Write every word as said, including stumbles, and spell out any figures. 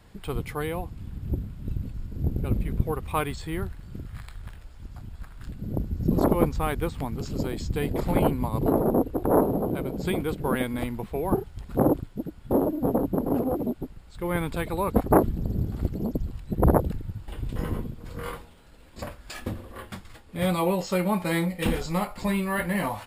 to the trail. Got a few porta potties here. So let's go inside this one. This is a Stay Clean model. Haven't seen this brand name before. Let's go in and take a look. And I will say one thing, it is not clean right now.